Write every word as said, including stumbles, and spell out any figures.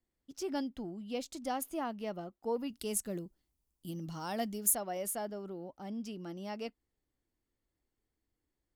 ಇಚಿಗಂತೂ ಎಷ್ಟ್ ಜಾಸ್ತಿ ಆಗ್ಯಾವ ಕೋವಿಡ್ ಕೇಸ್ಗಳು, ಇನ್ ಭಾಳ ದಿವ್ಸ ವಯಸ್ಸಾದವ್ರು ಅಂಜಿ ಮನ್ಯಾಗೇ